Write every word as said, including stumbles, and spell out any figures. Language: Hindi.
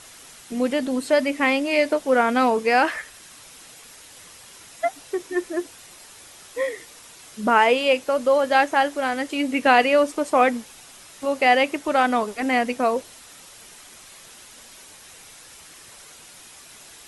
मुझे दूसरा दिखाएंगे, ये तो पुराना हो गया। भाई एक तो दो हजार साल पुराना चीज दिखा रही है, उसको शॉर्ट, वो कह रहा है कि पुराना हो गया, नया दिखाओ।